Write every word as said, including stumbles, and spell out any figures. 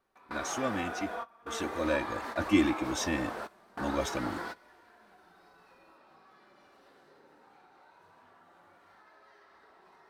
na sua mente o seu colega, aquele que você não gosta muito.